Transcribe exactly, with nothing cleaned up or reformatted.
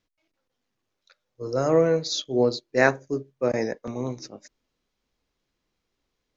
Lawrence was baffled by the amount of